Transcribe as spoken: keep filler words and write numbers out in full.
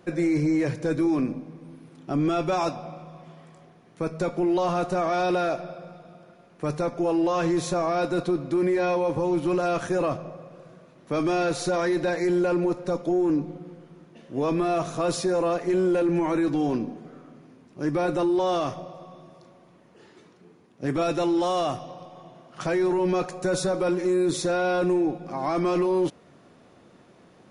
هديه يهتدون. أما بعد، فاتقوا الله تعالى، فتقوى الله سعادة الدنيا وفوز الآخرة، فما سعد إلا المتقون وما خسر إلا المعرضون. عباد الله عباد الله خير ما اكتسب الإنسان عمل